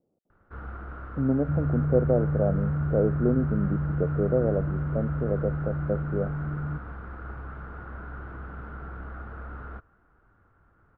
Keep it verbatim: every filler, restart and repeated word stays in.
Només se'n conserva el crani, que és l'únic indici que queda de l'existència d'aquesta espècie.